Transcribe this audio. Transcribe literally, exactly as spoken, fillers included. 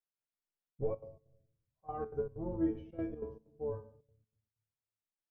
What are the movie schedules for